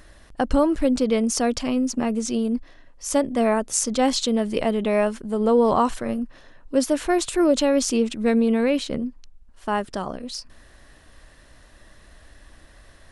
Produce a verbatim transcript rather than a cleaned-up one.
A poem printed in Sartain's magazine, sent there at the suggestion of the editor of The Lowell Offering, was the first for which I received remuneration, five dollars.